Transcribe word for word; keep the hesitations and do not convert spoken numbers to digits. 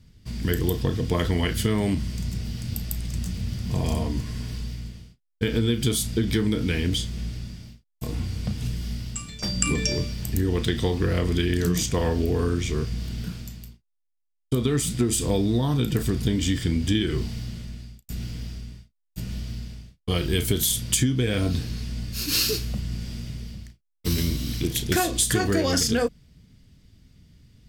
make it look like a black and white film. Um, and they've just they've given it names. Uh, what, what, here, what they call Gravity or Star Wars, or so there's there's a lot of different things you can do. But if it's too bad, I mean, it's, it's Co- still very limited. No.